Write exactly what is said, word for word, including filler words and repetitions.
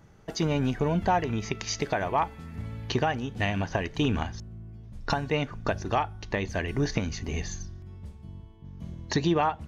はちねんにフロンターレに移籍してからは怪我に悩まされています。完全復活が期待される選手です。次は